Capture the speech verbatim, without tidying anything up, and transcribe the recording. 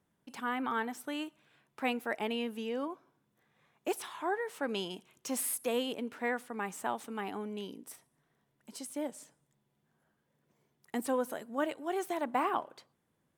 time, honestly, praying for any of you, it's harder for me to stay in prayer for myself and my own needs. It just is. And so it's like, what, what is that about?